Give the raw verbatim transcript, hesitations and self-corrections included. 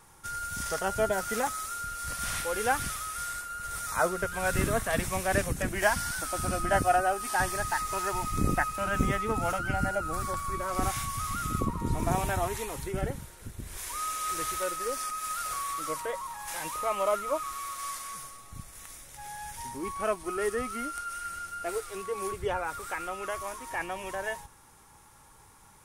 चटाचट आसला पड़ा आउ गोटे पंगा देदेव चारि पंगार गोटे बिड़ा छोट छोट बिड़ा करा कहीं ट्राक्टर ट्राक्टर नि बड़ बिड़ा ना बहुत असुविधा हमार संभावना रही नदीबार देखिपे गोटे आंठुआ मरा दुई थर बुले देकी एमती मुड़ी दिया आपको कान मुड़ा कहती कान मुड़े